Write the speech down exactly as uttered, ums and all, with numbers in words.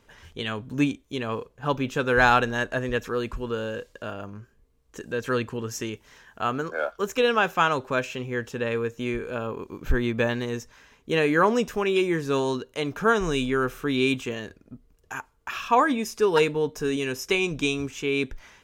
you know, le- you know, help each other out, and that I think that's really cool to um, t- that's really cool to see. Um, and yeah. let's get into my final question here today with you, uh, for you, Ben. Is you know, you're only twenty-eight years old, and currently you're a free agent. How are you still able to, you know, stay in game shape,